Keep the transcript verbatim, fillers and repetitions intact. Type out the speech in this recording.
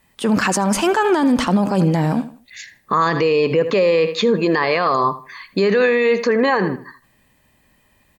좀 가장 생각나는 단어가 있나요? 아, 네. 몇 개 기억이 나요. 예를 들면